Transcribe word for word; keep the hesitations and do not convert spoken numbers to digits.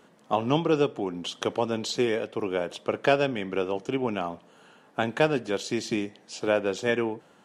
El nombre de punts que poden ser atorgats per cada membre del Tribunal en cada exercici serà de zero